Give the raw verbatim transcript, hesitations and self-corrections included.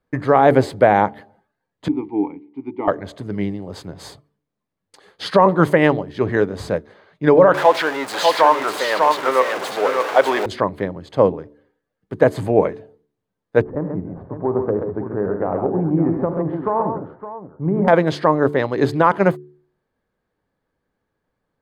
to drive us back to the void, to the darkness, to the meaninglessness. Stronger families, you'll hear this said. You know, what our culture needs is culture stronger needs families. Stronger no, no, families. It's void. I believe in strong families, totally. But that's void. That's emptiness before the face of the Creator God. What we need is something stronger. Me having a stronger family is not going to